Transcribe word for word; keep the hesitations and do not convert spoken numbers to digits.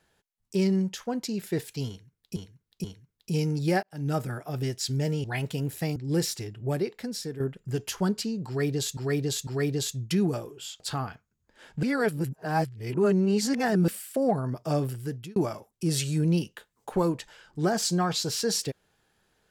In twenty fifteen, in yet another of its many ranking things, listed what it considered the twenty greatest, greatest, greatest duos of time. The form of the duo is unique, quote, less narcissistic.